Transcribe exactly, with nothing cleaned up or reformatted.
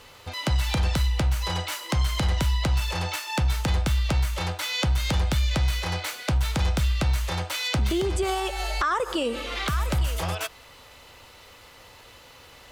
D J R K.